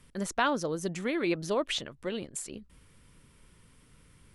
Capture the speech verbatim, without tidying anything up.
An espousal is a dreary absorption of brilliancy.